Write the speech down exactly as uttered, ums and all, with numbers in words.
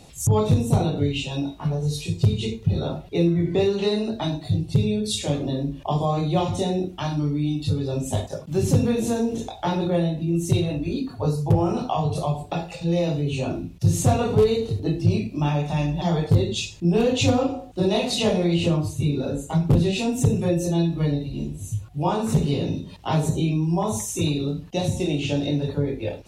Sport in Celebration and as a strategic pillar in rebuilding and continued strengthening of our yachting and marine tourism sector. The Saint Vincent and the Grenadines Sailing Week was born out of a clear vision to celebrate the deep maritime heritage, nurture the next generation of sailors, and position Saint Vincent and Grenadines once again as a must-sail destination in the Caribbean.